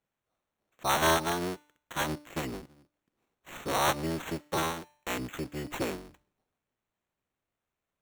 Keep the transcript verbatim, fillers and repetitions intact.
Pararan kann finden, schlagen sich da Einzelne Themen.